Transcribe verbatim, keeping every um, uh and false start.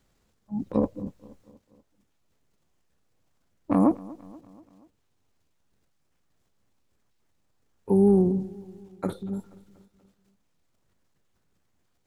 م- اه. اوه. الله.